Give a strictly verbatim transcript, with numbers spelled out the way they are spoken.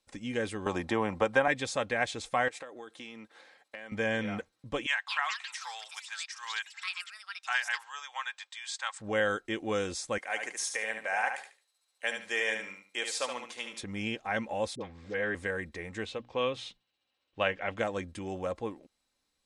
that you guys were really doing. But then I just saw Dash's fire start working, and then, yeah. but yeah, crowd control with this druid. I, I really wanted to do stuff where it was like I could stand back, and then if someone came to me, I'm also very, very dangerous up close. Like I've got like dual weapon